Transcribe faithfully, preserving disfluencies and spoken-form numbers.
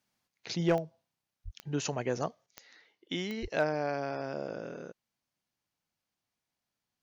clients de son magasin. Et euh,